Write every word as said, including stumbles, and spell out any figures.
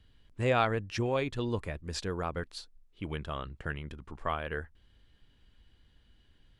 "They are a joy to look at, Mister Roberts," he went on, turning to the proprietor.